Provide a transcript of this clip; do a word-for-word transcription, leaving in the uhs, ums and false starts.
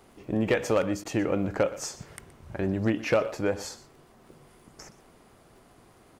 And you get to like these two undercuts, and then you reach up to this